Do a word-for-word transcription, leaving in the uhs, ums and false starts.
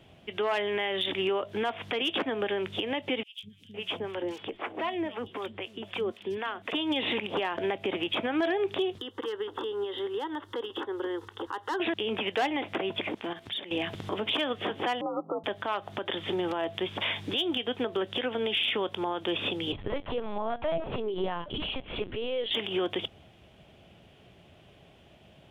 индивидуальное жилье на вторичном рынке и на первичном личном рынке. Социальная выплата идет на приобретение жилья на первичном рынке и приобретение жилья на вторичном рынке, а также индивидуальное строительство жилья. Вообще вот социальная выплата как подразумевает? То есть деньги идут на блокированный счет молодой семьи. Затем молодая семья ищет себе жилье, то есть